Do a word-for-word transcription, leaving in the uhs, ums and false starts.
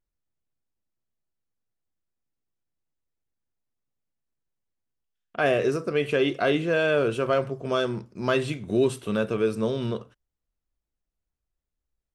Ah, é, exatamente. Aí, aí já, já vai um pouco mais, mais de gosto, né? Talvez não. não-